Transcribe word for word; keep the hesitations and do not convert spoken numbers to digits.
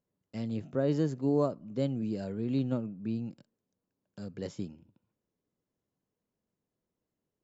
and if prices go up then we are really not being a blessing